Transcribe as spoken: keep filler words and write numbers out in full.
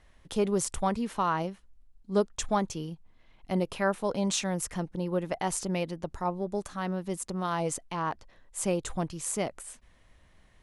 The kid was twenty-five, looked twenty, and a careful insurance company would have estimated the probable time of his demise at, say, twenty-six.